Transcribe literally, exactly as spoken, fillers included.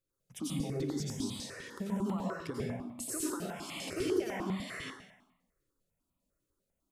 Zum Optimismus. Super. Super.